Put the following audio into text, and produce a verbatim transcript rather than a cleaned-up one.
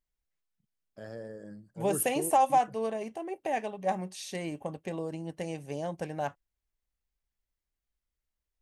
É, é Você em gostoso. Salvador aí também pega lugar muito cheio, quando o Pelourinho tem evento ali na.